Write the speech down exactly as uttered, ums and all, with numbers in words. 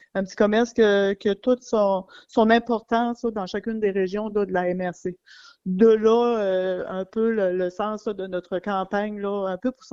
un petit commerce que, que toute son, son importance là, dans chacune des régions là, de la M R C. De là, euh, un peu le, le sens là, de notre campagne, là, un peu pour